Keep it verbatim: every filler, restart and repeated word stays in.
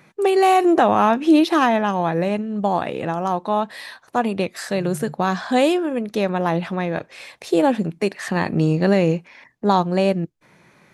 ไม่เล่นแต่ว่าพี่ชายเราอ่ะเล่นบ่อยแล้วเราก็ตอนเด็กๆเคยรู้สึกว่าเฮ้ยมันเป็นเกมอะไรทำไมแบบพี่เราถึงติดขนาดนี้ก็เลยลองเล่น